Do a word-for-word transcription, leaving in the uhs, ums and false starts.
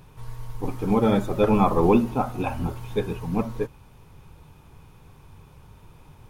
Por temor a desatar una revuelta, las noticias de su muerte